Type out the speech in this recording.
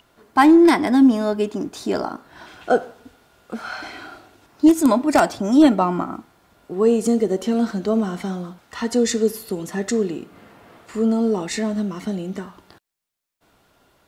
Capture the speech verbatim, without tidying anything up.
把你奶奶的名额给顶替了。呃，你怎么不找婷婷帮忙？我已经给她添了很多麻烦了，她就是个总裁助理，不能老是让她麻烦领导。